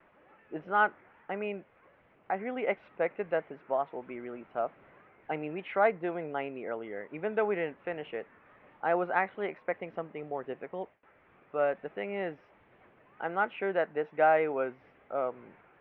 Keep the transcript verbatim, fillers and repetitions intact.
It's not. I mean, I really expected that this boss will be really tough. I mean, we tried doing ninety earlier, even though we didn't finish it. I was actually expecting something more difficult, but the thing is, I'm not sure that this guy was um